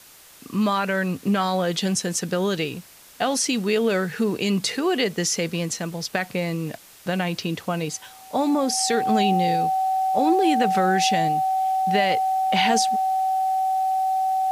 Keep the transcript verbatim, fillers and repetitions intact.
modern knowledge and sensibility. Elsie Wheeler, who intuited the Sabian symbols back in the nineteen twenties, almost certainly knew only the version that has